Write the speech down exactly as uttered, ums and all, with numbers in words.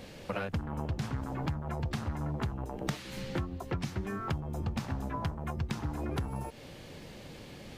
What I